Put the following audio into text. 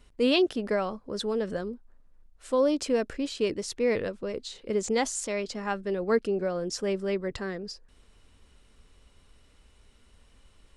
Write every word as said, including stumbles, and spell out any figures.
The Yankee girl was one of them, fully to appreciate the spirit of which it is necessary to have been a working girl in slave labor times.